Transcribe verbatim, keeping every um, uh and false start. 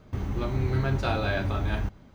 แล้วมึงไม่มั่นใจอะไรอะตอนเนี้ย